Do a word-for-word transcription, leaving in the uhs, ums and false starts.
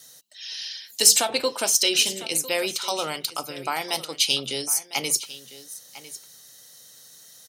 This tropical crustacean is very tolerant of environmental changes and is